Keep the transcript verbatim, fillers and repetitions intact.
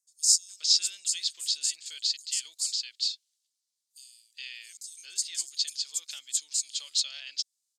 Og siden Rigspolitiet indførte sit dialogkoncept øh, med dialogbetjente til fodboldkamp i to tusind og tolv, så er ansat